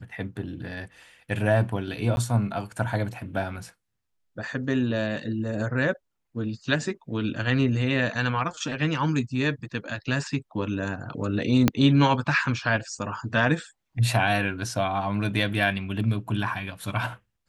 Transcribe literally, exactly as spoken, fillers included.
بتحب ال- الراب ولا ايه اصلا اكتر حاجة بتحبها مثلا؟ بحب ال ال الراب والكلاسيك والاغاني اللي هي انا ما اعرفش اغاني عمرو دياب بتبقى كلاسيك ولا ولا ايه ايه النوع بتاعها، مش عارف الصراحه، انت عارف. مش عارف، بس هو عمرو دياب يعني ملم بكل حاجة بصراحة.